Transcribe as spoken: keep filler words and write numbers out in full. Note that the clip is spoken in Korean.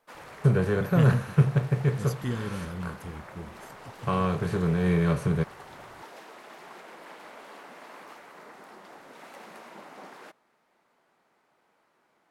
근데 제가 태어난 에스비아이랑 많이 되어 있고. 아, 그러시군요. 네, 맞습니다.